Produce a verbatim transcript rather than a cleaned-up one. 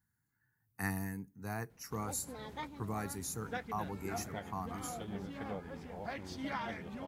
And that trust provides a certain obligation upon us.